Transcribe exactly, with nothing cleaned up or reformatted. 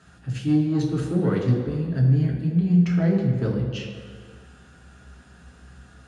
A few years before it had been a mere Indian trading village.